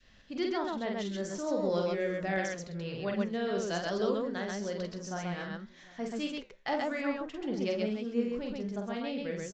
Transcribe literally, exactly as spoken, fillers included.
He did not mention a syllable of your embarrassment to me, when he knows that, alone and isolated as I am, I seek every opportunity of making the acquaintance of my neighbours.